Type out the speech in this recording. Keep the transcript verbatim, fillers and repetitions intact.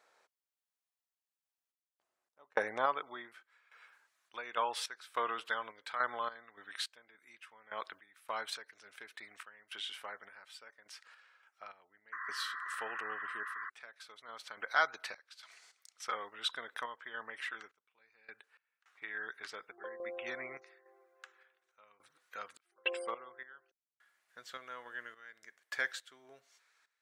Okay, now that we've laid all six photos down on the timeline, we've extended each one out to be five seconds and fifteen frames, which is five and a half seconds. Uh, we made this folder over here for the text, so now it's time to add the text. So we're just going to come up here and make sure that the playhead here is at the very beginning of, of the first photo here. And so now we're going to go ahead and get the text tool,